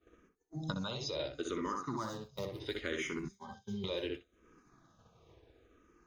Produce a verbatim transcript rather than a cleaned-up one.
A maser is a microwave amplification by stimulated